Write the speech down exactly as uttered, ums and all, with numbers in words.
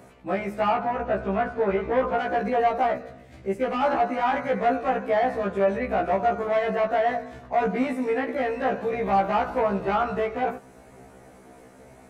वहीं स्टाफ और कस्टमर्स को एक और खड़ा कर दिया जाता है। इसके बाद हथियार के बल पर कैश और ज्वेलरी का लॉकर खुलवाया जाता है और बीस मिनट के अंदर पूरी वारदात को अंजाम देकर